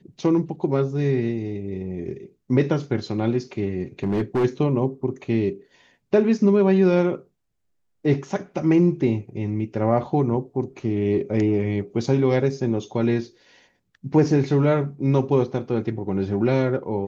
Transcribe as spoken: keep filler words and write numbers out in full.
son un poco más de metas personales que, que me he puesto, ¿no? Porque tal vez no me va a ayudar exactamente en mi trabajo, ¿no? Porque eh, pues hay lugares en los cuales pues el celular, no puedo estar todo el tiempo con el celular